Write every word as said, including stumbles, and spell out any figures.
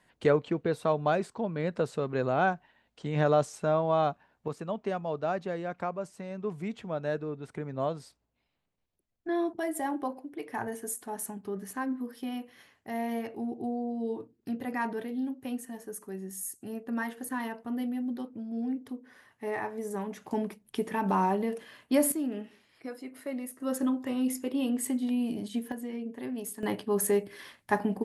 que é o que o pessoal mais comenta sobre lá, que em relação a você não ter a maldade, aí acaba sendo vítima, né, do- dos criminosos. Não, pois é, um pouco complicada essa situação toda, sabe? Porque é, o, o empregador, ele não pensa nessas coisas. Ainda mais, tipo assim, ah, a pandemia mudou muito é, a visão de como que, que trabalha. E assim, eu fico feliz que você não tenha experiência de, de fazer entrevista, né? Que você tá com